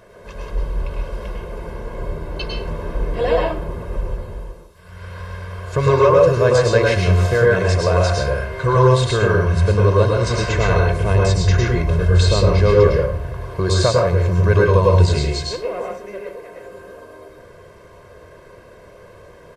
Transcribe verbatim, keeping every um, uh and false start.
Hello? From the relative isolation of Fairbanks, Alaska, Corona Sturm has been relentlessly trying to find some treatment for her son Jojo, who is suffering from brittle bone disease.